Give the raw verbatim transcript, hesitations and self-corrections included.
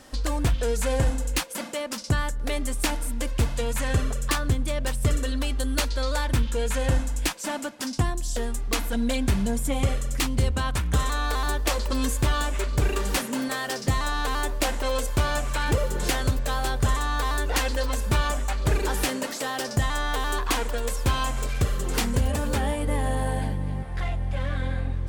Ton özüm sebebi bat mende satsızlıkka төзім Ал менде бар сен білмейтін ноталардың көзі Шабыттың тамшы болса менден өсер Күнде бақытқа толпыныстар Біздің арада тартылыс бар Жаным қалаған әр дыбыс бар Ал сендік шарада артылыс бар Күндер ұрлайды